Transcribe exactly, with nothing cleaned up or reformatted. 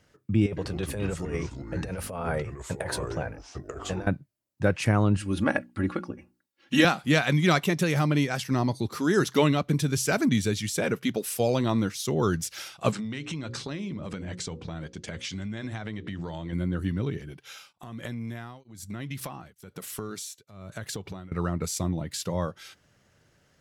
be able to definitively identify an exoplanet. And that, that challenge was met pretty quickly. Yeah, yeah. And, you know, I can't tell you how many astronomical careers going up into the seventies, as you said, of people falling on their swords, of making a claim of an exoplanet detection and then having it be wrong, and then they're humiliated. Um, and now it was ninety-five that the first uh, exoplanet around a sun-like star